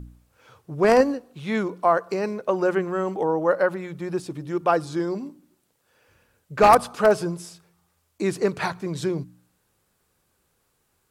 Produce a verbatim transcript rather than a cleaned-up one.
When you are in a living room or wherever you do this, if you do it by Zoom, God's presence is impacting Zoom.